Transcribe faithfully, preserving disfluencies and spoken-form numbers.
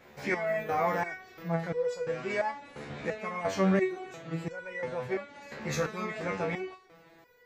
En la hora más calurosa del día, de estar a la sombra y vigilar la hidratación y sobre todo vigilar también